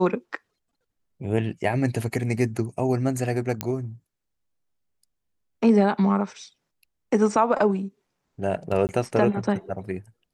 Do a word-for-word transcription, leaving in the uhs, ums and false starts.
دورك. يقول يا عم انت فاكرني جده اول ما انزل اجيب لك جون. ايه ده؟ لا معرفش. ايه ده؟ صعب قوي. لا لو قلتها بطريقتي استنى مش طيب. هتعرفيها.